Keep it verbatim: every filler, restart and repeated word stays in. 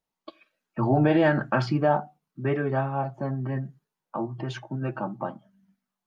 Egun berean hasi da bero iragartzen den hauteskunde kanpaina.